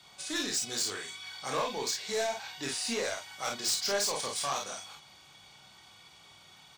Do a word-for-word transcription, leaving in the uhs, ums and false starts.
feel his misery, and almost hear the fear and distress of a father